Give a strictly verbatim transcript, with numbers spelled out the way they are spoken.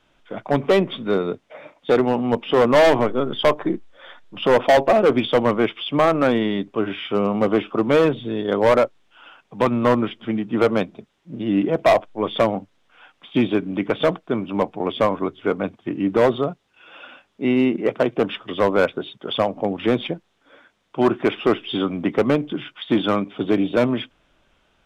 contentes de ser uma, uma pessoa nova, só que começou a faltar, eu vi só uma vez por semana e depois uma vez por mês e agora abandonou-nos definitivamente. E, epá, a população precisa de dedicação, porque temos uma população relativamente idosa e, epá, e temos que resolver esta situação com urgência, porque as pessoas precisam de medicamentos, precisam de fazer exames,